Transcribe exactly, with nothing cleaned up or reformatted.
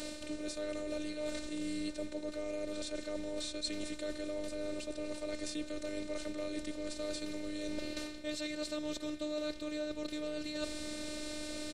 clubes ha ganado la liga y tampoco que ahora nos acercamos significa que lo vamos a ganar nosotros, ojalá que sí, pero también, por ejemplo, el Atlético está haciendo muy bien. Enseguida estamos con toda la actualidad deportiva del día.